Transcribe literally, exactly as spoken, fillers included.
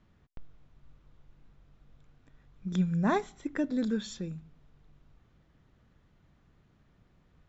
гимнастика для души